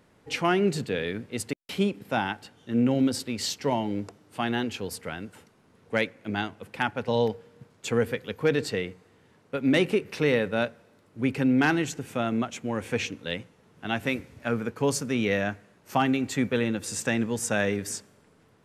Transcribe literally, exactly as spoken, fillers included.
trying to do is to keep that enormously strong financial strength, great amount of capital, terrific liquidity, but make it clear that we can manage the firm much more efficiently. And I think over the course of the year, finding two billion of sustainable saves,